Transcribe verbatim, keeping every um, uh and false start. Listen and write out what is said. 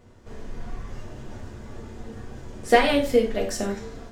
Sei ein Fehlplexa.